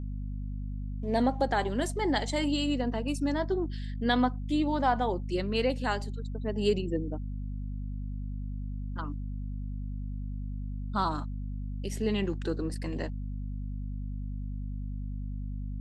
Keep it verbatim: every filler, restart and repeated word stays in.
नमक बता रही हूँ ना, इसमें न, शायद ये रीजन था कि इसमें ना तुम नमक की वो ज्यादा होती है मेरे ख्याल से, तो इसका शायद ये रीजन था। हाँ। हाँ, इसलिए नहीं डूबते हो तुम इसके अंदर।